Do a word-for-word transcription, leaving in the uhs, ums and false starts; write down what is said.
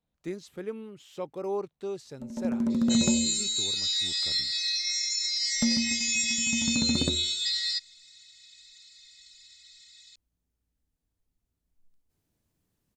تہنٛز فلم سو کرور تہٕ سینسر آیہِ تنقیٖدی طور مشہوٗر کرنہٕ۔